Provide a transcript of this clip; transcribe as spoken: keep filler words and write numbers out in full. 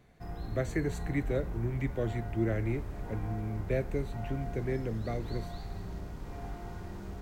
Va ser descrita en un dipòsit d'urani en vetes juntament amb altres